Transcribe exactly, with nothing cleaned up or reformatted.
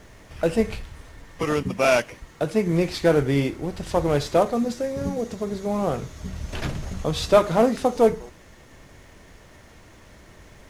I think... Put her in the back. I think Nick's gotta be... What the fuck, am I stuck on this thing now? What the fuck is going on? I'm stuck. How the fuck do I...